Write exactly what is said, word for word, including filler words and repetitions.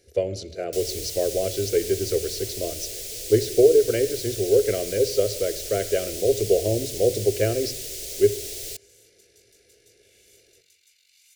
phones and tablets and smartwatches. They did this over six months. At least four different agencies were working on this. Suspects tracked down in multiple homes, multiple counties, with